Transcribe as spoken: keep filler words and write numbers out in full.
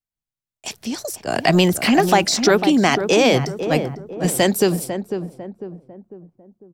it feels good. I mean, it's kind of like stroking that id, like the sense of